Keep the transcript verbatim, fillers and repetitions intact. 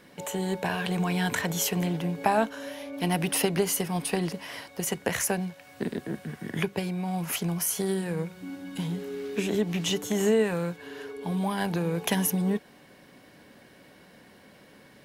C'était par les moyens traditionnels d'une part, il y a un abus de faiblesse éventuel de cette personne. Le, le paiement financier euh, est budgétisé euh, en moins de quinze minutes.